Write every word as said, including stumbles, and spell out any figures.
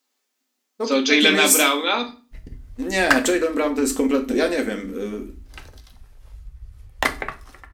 No, Co, Jaylena jest... Browna? Nie, Jaylen Brown to jest kompletny, ja nie wiem.